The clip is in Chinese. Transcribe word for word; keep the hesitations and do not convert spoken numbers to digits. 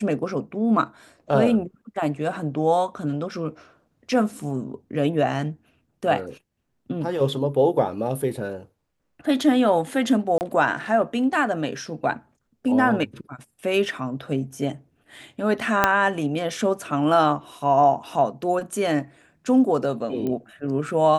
是美国首都嘛，所以嗯你感觉很多可能都是政府人员。对，嗯，嗯，它有什么博物馆吗？费城？费城有费城博物馆，还有宾大的美术馆。宾大的美哦，术馆非常推荐，因为它里面收藏了好好多件中国的文物，嗯，比如说